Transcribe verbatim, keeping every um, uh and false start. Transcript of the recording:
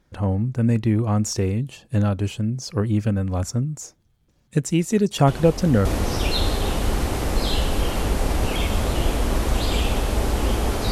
at home than they do on stage, in auditions, or even in lessons? It's easy to chalk it up to nerves.